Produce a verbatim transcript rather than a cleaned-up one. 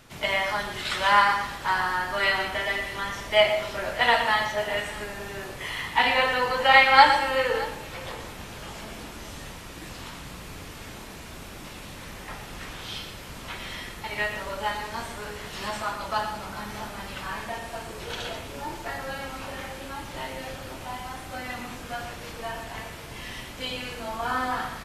えー、本日はあご縁をいただきまして心から感謝です。ありがとうございます。ありがとうございます。皆さんのバックの神様にも挨拶させていただきました。ご縁をいただきましてありがとうございます。ご縁を結ばせてくださいっていうのは